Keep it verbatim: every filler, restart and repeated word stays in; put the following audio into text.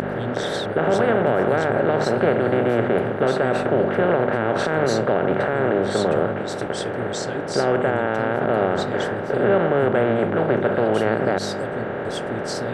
แล้วเขาก็ยังบอกว่าเราสังเกตดูดีๆสิเราจะผูกเชือกรองเท้าข้างหนึ่งก่อนอีกข้างหนึ่งเสมอเราจะเอื้อมมือไปหยิบลูกบิดประตูเนี่ยแบบ